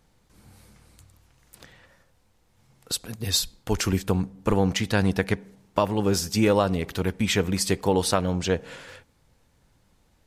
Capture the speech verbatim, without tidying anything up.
Sme dnes počuli v tom prvom čítaní také Pavlové zdieľanie, ktoré píše v liste Kolosanom, že